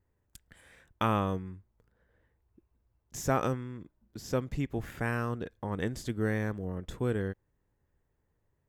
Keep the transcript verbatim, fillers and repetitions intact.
Um, some some people found on Instagram or on Twitter